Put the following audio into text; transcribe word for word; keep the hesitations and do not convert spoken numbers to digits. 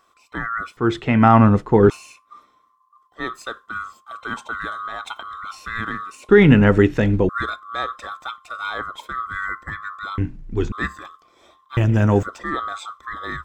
first came out, and of course, screen and everything, but was and then over